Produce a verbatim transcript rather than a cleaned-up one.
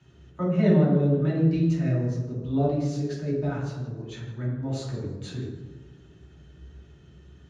From him I learned many details of the bloody Six-Day Battle which had rent Moscow in two.